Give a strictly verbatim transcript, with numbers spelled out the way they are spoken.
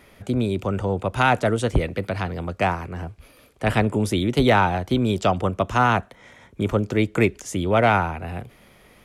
ที่มีพลโทประภาสจารุเสถียรเป็นประธานกรรมการนะครับธนาคารกรุงศรีอยุธยาที่มีจอมพลประภาสมีพลตรีกฤษศรีวรานะฮะ